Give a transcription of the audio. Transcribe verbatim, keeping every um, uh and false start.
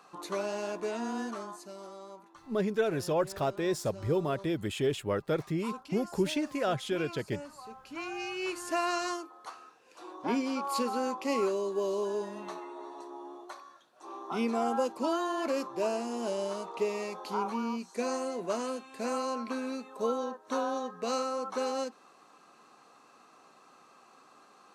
Mahindra resorts ખાતે સભ્યો માટે વિશેષ વળતરથી હું ખુશીથી આશ્ચર્યચકિત.